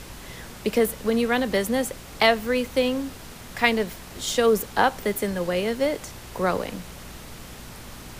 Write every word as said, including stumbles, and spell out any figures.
Because when you run a business, everything kind of shows up that's in the way of it growing.